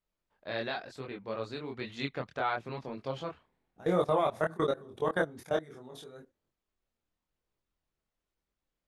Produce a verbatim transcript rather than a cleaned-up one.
آه لا سوري، البرازيل وبلجيكا بتاع ألفين وتمنتاشر. ايوه طبعا فاكره، ده كورتوا كان فاجر في الماتش ده.